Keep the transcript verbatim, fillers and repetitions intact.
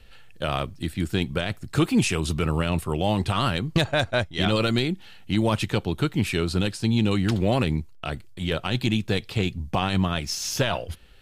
Uh, if you think back, the cooking shows have been around for a long time. yeah. You know what I mean? You watch a couple of cooking shows, the next thing you know, you're wanting, I, yeah, I could eat that cake by myself.